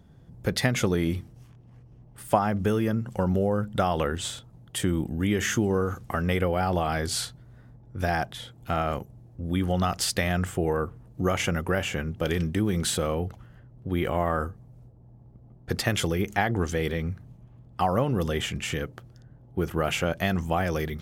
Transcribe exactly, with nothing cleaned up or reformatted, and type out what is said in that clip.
potentially five billion dollars or more dollars to reassure our NATO allies that uh, we will not stand for Russian aggression, but in doing so, we are potentially aggravating our own relationship with Russia and violating